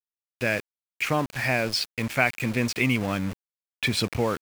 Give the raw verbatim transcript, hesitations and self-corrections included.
that Trump has, in fact, convinced anyone to support